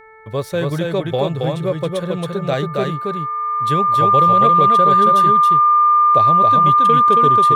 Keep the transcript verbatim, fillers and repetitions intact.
ବ୍ୟବସାୟଗୁଡ଼ିକ ବନ୍ଦ ହୋଇଯିବା ପଛରେ ମୋତେ ଦାୟୀ କରି ଯେଉଁ ଖବରମାନ ପ୍ରଚାର ହେଉଛି, ତାହା ମୋତେ ବିଚଳିତ କରୁଛି।